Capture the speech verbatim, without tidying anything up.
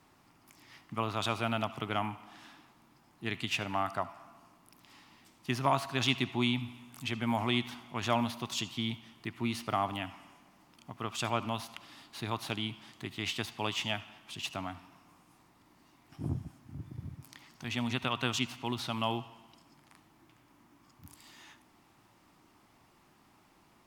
byl zařazen na program Jirky Čermáka. Ti z vás, kteří tipují, že by mohli jít o žalm sto tři, tipují správně. A pro přehlednost si ho celý teď ještě společně přečteme. Takže můžete otevřít spolu se mnou